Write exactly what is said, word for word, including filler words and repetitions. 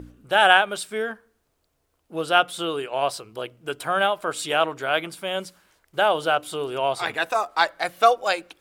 that atmosphere was absolutely awesome. Like, the turnout for Seattle Dragons fans, that was absolutely awesome. Like, I thought, I, I felt like